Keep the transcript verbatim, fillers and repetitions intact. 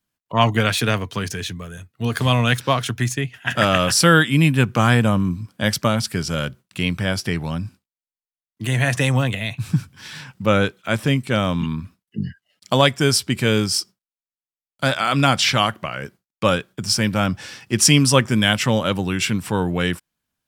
Oh, I'm good. I should have a PlayStation by then. Will it come out on Xbox or P C? uh, sir, you need to buy it on Xbox because uh, Game Pass day one. Game Pass day one, gang. But I think um, I like this because I, I'm not shocked by it. But at the same time, it seems like the natural evolution for a way